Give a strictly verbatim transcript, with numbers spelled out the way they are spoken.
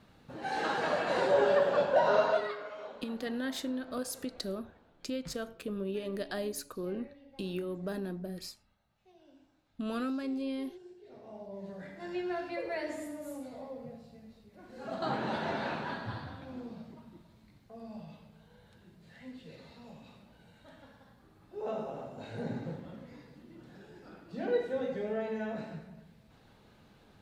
International Hospital Tiechok Kimuyenga High School iyo Barnabas. Mono manye. Let me rub your wrists. Oh, thank you. Oh. Do you know what I feel like doing right now?